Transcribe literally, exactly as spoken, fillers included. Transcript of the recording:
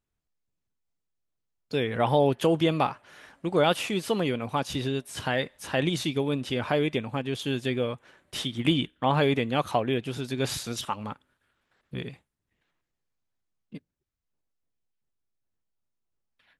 对，然后周边吧，如果要去这么远的话，其实财财力是一个问题，还有一点的话就是这个体力，然后还有一点你要考虑的就是这个时长嘛。对，